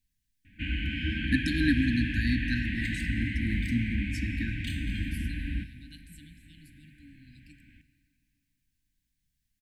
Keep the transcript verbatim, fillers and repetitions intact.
انت قول لي برضه انت ايه بتلعب ايه في سبورت تيم زي كده؟ بص انا بدأت زمان خالص برضه كيك